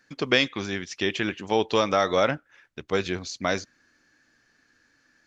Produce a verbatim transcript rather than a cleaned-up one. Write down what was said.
muito bem, inclusive, de skate. Ele voltou a andar agora, depois de uns mais